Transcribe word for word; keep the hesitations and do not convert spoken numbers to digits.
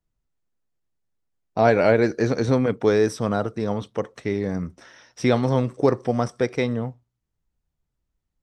A ver, a ver, eso, eso me puede sonar, digamos, porque em, si vamos a un cuerpo más pequeño,